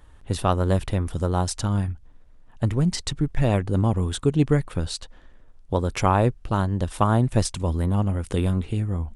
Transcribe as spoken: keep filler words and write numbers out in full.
His father left him for the last time, and went to prepare the morrow's goodly breakfast, while the tribe planned a fine festival in honour of the young hero.